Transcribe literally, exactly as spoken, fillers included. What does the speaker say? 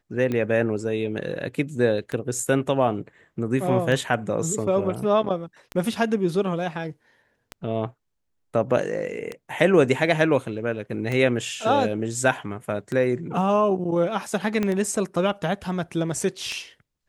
زي اليابان وزي ما- اكيد كرغستان طبعا نظيفة، ما اه فيهاش حد اصلا نظيفة ف أوي، بس اه ما ما فيش حد بيزورها ولا أي حاجة. اه. طب آه، حلوة دي، حاجة حلوة، خلي بالك ان هي مش اه آه، مش زحمة، فتلاقي ال... اه، وأحسن حاجة إن لسه الطبيعة بتاعتها ما اتلمستش.